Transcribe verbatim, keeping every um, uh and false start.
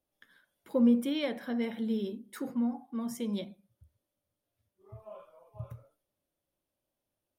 Prométhée, à travers les tourments, m'enseignait